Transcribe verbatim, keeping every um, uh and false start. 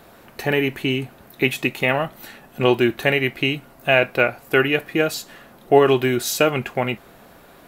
ten eighty p H D camera, and it'll do ten eighty p at uh, thirty F P S, or it'll do seven twenty